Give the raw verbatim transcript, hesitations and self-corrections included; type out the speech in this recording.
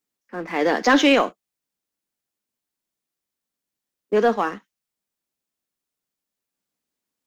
港台的张学友、刘德华。